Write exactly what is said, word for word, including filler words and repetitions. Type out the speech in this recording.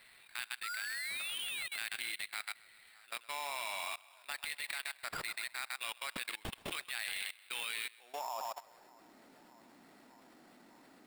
ห้านัดด้วยกันหน้าที่นะครับแล้วก็หลักเกณฑ์ในการตัดสินนะครับเราก็จะดูส่วนใหญ่โดย